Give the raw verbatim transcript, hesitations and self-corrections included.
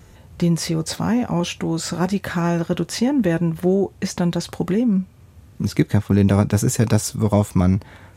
den C O zwei Ausstoß radikal reduzieren werden, wo ist dann das Problem? Es gibt kein Problem. Das ist ja das, worauf man